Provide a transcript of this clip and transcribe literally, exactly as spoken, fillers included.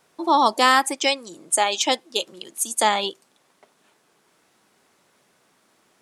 當科學家即將研製出疫苗之際